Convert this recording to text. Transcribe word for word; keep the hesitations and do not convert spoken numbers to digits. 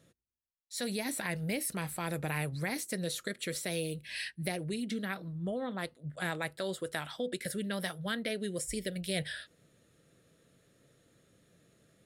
So yes, I miss my father, but I rest in the scripture saying that we do not mourn like uh, like those without hope, because we know that one day we will see them again.